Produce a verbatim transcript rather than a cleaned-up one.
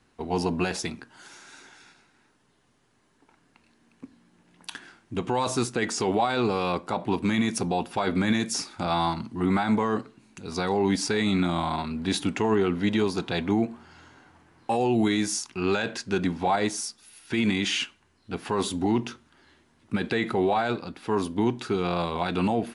was a blessing. The process takes a while, a couple of minutes, about five minutes. Um, remember, as I always say in um, these tutorial videos that I do, always let the device finish the first boot. It may take a while at first boot, uh, I don't know,